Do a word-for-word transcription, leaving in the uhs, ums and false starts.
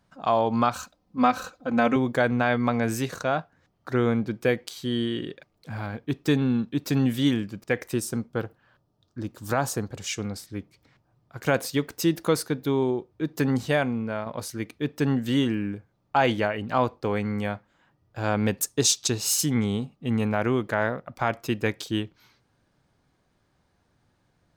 au mach mach narugan na mga zicha grund deki uh, utin utin vil deki semper lik vrasen personas lik akrat juktid koska du utin hjärna os lik utin vil aja in auto in uh, med jeszcze sini in naruga parti deki